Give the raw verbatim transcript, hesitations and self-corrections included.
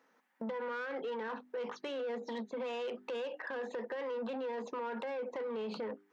Demand enough experience to take her second engineer's motor examination.